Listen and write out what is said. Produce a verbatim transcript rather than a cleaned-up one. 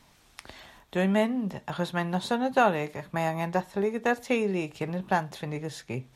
Dwi'n mynd achos mae'n noson Nadolig ac mae angen dathlu gyda'r teulu cyn i'r plant fynd i gysgu.